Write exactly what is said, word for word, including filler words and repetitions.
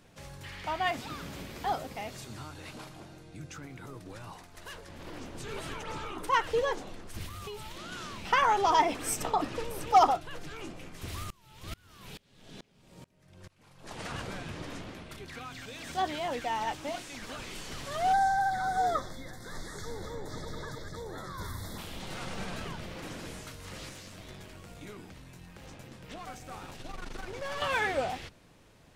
Oh, nice. Oh, okay. Tsunade, you trained her well. Attack, he left. He's paralyzed on the spot. Bloody hell, we got that bit. Ah! You. Water style. Water no!